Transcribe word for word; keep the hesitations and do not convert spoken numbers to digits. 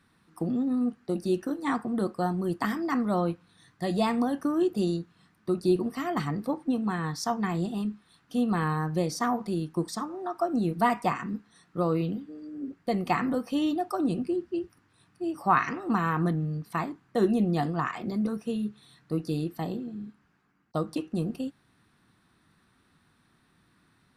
cũng tụi chị cưới nhau cũng được mười tám năm rồi. Thời gian mới cưới thì tụi chị cũng khá là hạnh phúc, nhưng mà sau này em, khi mà về sau thì cuộc sống nó có nhiều va chạm, rồi tình cảm đôi khi nó có những cái, cái, cái khoảng mà mình phải tự nhìn nhận lại, nên đôi khi tụi chị phải tổ chức những cái